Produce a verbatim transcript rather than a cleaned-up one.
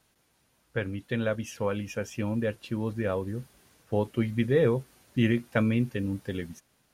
Permiten la visualización de archivos de audio, foto y vídeo directamente en un televisor.